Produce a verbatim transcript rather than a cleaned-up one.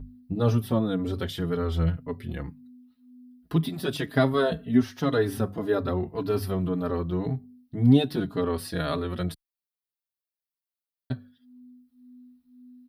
narzuconym, że tak się wyrażę, opiniom. Putin, co ciekawe, już wczoraj zapowiadał odezwę do narodu, nie tylko Rosja, ale wręcz